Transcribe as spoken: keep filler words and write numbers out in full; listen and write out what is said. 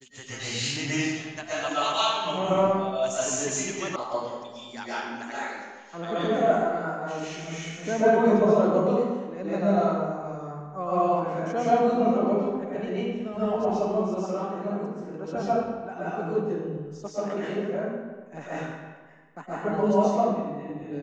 على فكره انا انا مش مش مش فاهم وجهه نظر النقطه دي، لان انا انا اه انا فا- مش فاهم وجهه نظر برضه في الحته دي، ان انا عمري ما حصل موقف زي الصراحه، لان انا كنت في المدرسه. لا انا كنت الصف الاخير، فاهم؟ فاحنا كنا اصلا